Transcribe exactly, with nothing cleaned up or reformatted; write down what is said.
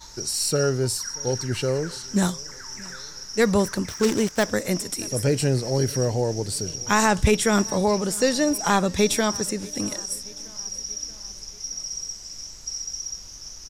service both of your shows? No. They're both completely separate entities. So Patreon is only for a Horrible Decision. I have Patreon for Horrible Decisions. I have a Patreon for See the Thing Is.